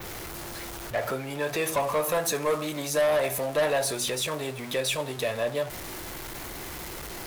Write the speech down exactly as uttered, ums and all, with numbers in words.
La communauté francophone se mobilisa et fonda l'Association d'éducation des Canadiens.